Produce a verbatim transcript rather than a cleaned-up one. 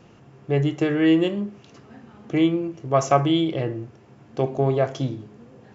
Mediterranean Penne Wasabi and Takoyaki